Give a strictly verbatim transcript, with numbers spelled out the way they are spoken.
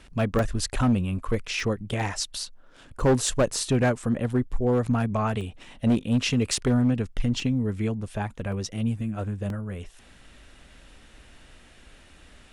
My breath was coming in quick, short gasps. Cold sweat stood out from every pore of my body, and the ancient experiment of pinching revealed the fact that I was anything other than a wraith.